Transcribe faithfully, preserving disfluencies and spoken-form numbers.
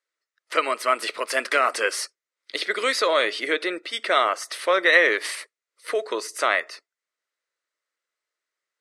fünfundzwanzig Prozent gratis. Ich begrüße euch, ihr hört den P-Cast, Folge elf, Fokuszeit.